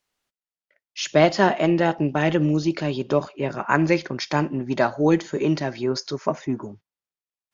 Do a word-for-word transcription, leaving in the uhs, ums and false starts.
Später änderten beide Musiker jedoch ihre Ansicht und standen wiederholt für Interviews zur Verfügung.